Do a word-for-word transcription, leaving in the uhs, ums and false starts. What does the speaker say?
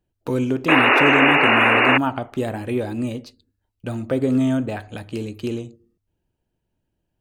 Pol lutino acholi ma kinywalogi mwaka pyera aryo angec dong pe gingeo dek lakilikili.